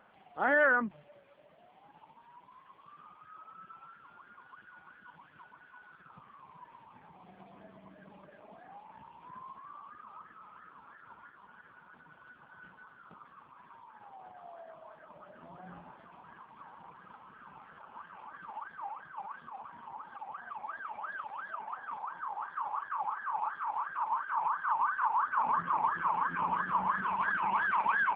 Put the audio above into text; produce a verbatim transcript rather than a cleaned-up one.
I hear him.